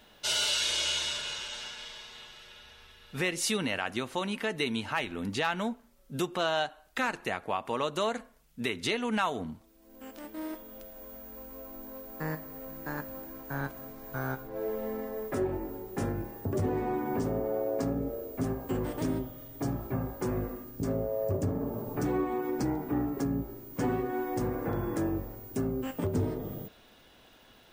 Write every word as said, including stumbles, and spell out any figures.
Versiune radiofonică de Mihai Lungeanu după Cartea cu Apolodor de Gelu Naum.